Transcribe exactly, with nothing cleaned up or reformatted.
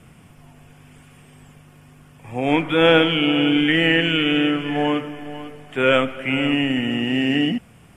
هدى للمتقين